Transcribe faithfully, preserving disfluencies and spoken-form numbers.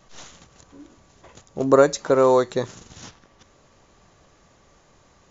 убрать караоке